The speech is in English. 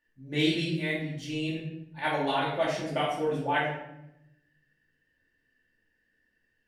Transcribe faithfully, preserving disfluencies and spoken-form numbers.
maybe Andy Jean. I have a lot of questions about Florida's wide